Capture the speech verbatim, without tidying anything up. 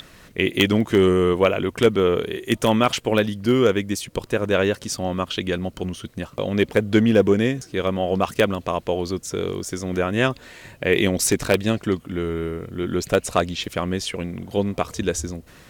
Et, et donc euh, voilà, le club euh, est en marche pour la Ligue deux avec des supporters derrière qui sont en marche également pour nous soutenir. On est près de deux mille abonnés, ce qui est vraiment remarquable hein, par rapport aux autres euh, aux saisons dernières. Et, et on sait très bien que le, le, le, le stade sera à guichet fermé sur une grande partie de la saison.